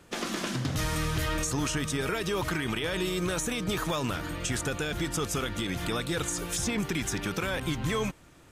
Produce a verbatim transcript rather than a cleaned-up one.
Слушайте радио Крым Реалии на средних волнах. Частота пятьсот сорок девять килогерц в семь тридцать утра и днем